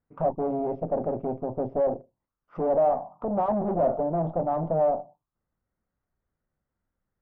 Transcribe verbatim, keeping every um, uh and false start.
लिखा कोई ऐसा कर करके प्रोफेसर शेरा, तो नाम भूल जाते हैं ना, उसका नाम था